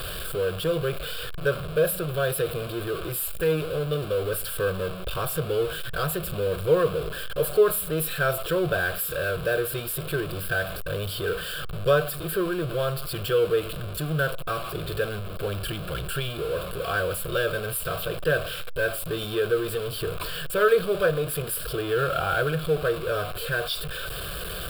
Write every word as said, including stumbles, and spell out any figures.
for a jailbreak, the best advice I can give you is stay on the lowest firmware possible, as it's more vulnerable. Of course, this has drawbacks, uh, that is a security fact in here, but if you really want to jailbreak, do not update to ten point three point three or to i O S eleven and stuff like that. That's the uh, the reason in here. So I really hope I made things clear. uh, I really hope I uh, catched